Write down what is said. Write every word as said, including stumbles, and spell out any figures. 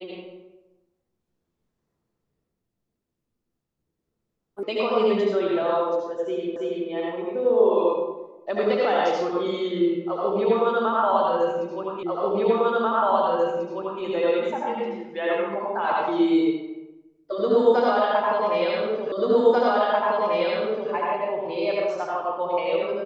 Não tem corrida de doidão, tipo assim, assim, é muito, é muito eclético. E o Rio anda numa moda, assim, de corrida. O Rio anda numa moda, assim, de corrida. Eu nem sabia disso, vieram me contar que todo mundo agora tá correndo, que todo mundo agora tá correndo, que o hype é correr, é postar foto correndo.